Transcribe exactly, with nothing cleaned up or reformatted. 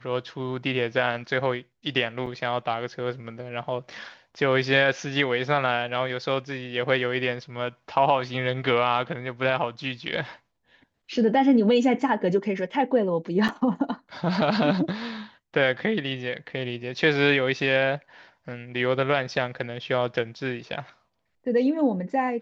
说出地铁站最后一点路想要打个车什么的，然后就有一些司机围上来，然后有时候自己也会有一点什么讨好型人格啊，可能就不太好拒绝。是的，但是你问一下价格就可以说太贵了，我不要。对，可以理解，可以理解，确实有一些嗯旅游的乱象可能需要整治一下。对的，因为我们在